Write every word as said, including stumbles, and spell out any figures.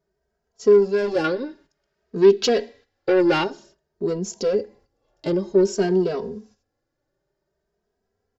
Sylvia Young, Richard Olaf Winstead, and Hossan Leong.